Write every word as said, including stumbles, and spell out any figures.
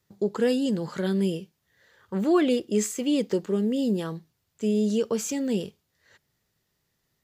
Україну храни, волі і світу промінням ти її осяни.